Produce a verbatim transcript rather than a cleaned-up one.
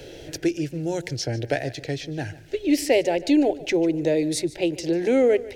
to be even more concerned about education now. But you said, I do not join those who paint a lurid